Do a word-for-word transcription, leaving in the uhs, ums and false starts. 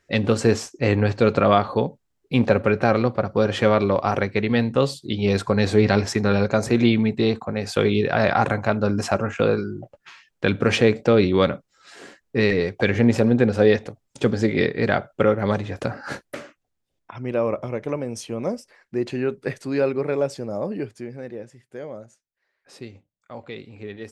Entonces, es nuestro trabajo interpretarlo para poder llevarlo a requerimientos y es con eso ir haciendo el alcance y límites, con eso ir a- arrancando el desarrollo del, del proyecto y bueno, eh, pero yo inicialmente no sabía esto. Yo pensé que era programar y ya está. Ah, mira, ahora, ahora que lo mencionas, de hecho yo estudio algo relacionado, yo estudio ingeniería de sistemas. Sí, ok, ingeniería